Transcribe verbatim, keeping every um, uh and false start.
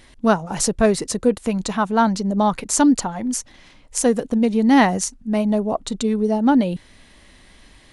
Well, I suppose it's a good thing to have land in the market sometimes, so that the millionaires may know what to do with their money.